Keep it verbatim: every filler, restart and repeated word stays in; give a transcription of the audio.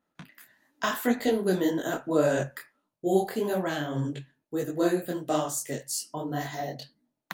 African women at work walking around with woven baskets on their head.